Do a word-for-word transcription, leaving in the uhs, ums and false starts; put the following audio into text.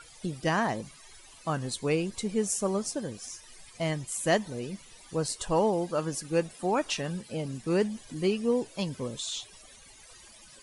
He died on his way to his solicitors, and Sedley was told of his good fortune in good legal English.